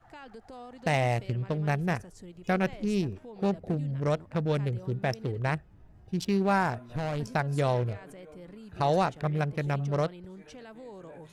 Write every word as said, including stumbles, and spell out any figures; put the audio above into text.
แต่ถึงตรงนั้นน่ะเจ้าหน้าที่ควบคุมรถขบวนหนึ่งศูนย์แปดศูนย์นะที่ชื่อว่าชอยซังยอลเนี่ยเขาอ่ะกำลังจะนำรถ